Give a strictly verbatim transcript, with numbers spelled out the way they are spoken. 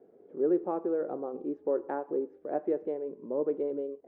It's really popular among esports athletes for F P S gaming, MOBA gaming,